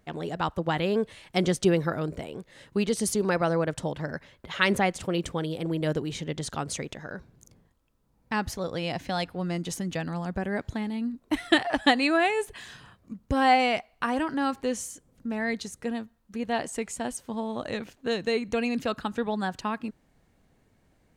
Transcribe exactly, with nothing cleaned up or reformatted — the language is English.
family about the wedding and just doing her own thing. We just assumed my brother would have told her. Hindsight's twenty twenty, and we know that we should have just gone straight to her. Absolutely. I feel like women just in general are better at planning anyways. But I don't know if this marriage is going to be that successful if the, they don't even feel comfortable enough talking.